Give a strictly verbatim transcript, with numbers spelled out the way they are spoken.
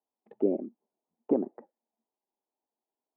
Game. Gimmick.